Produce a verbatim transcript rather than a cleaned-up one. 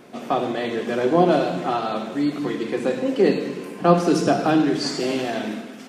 Father Mager, that I want to uh, read for you because I think it helps us to understand